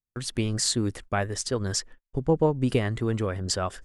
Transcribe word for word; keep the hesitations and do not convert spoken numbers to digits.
being soothed by the stillness, Popopo began to enjoy himself.